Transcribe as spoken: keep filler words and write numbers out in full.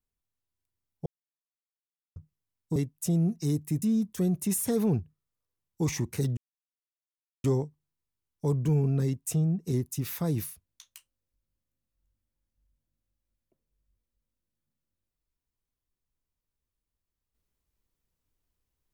eighteen eighty twenty seven oṣù kẹjọ ọdún nineteen eighty five.